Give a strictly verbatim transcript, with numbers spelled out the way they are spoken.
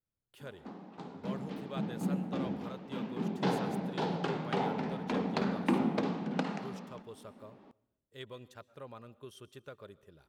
କ୍ଷରେ ବଢ଼ୁଥିବା ଦେଶାନ୍ତର ଭାରତୀୟ ଗୋଷ୍ଠୀ ଶାସ୍ତ୍ରୀୟ ରୂପ ପାଇଁ ଅନ୍ତର୍ଜାତୀୟ ଦର୍ଶନ ପୃଷ୍ଠପୋଷକ ଏବଂ ଛାତ୍ରମାନଙ୍କୁ ସୂଚିତ କରିଥିଲା ।